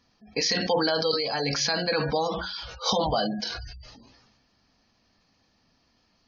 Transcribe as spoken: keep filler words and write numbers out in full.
es el poblado de Alexander von Humboldt.